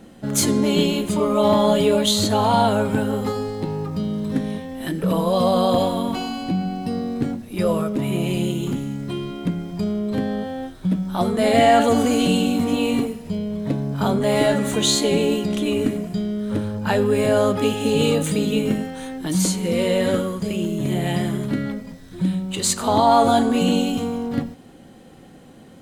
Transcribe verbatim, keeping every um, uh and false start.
To me for all your sorrow and all your pain. I'll never leave you, I'll never forsake you. I will be here for you until the end. Just call on me